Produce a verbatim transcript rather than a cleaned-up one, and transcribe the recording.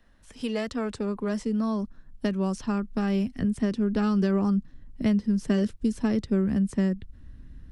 He led her to a grassy knoll that was hard by, and sat her down thereon, and himself beside her, and said,